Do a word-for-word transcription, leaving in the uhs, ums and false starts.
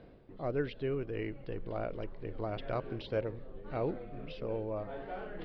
Others do. They they blast like they blast up instead of out. So uh,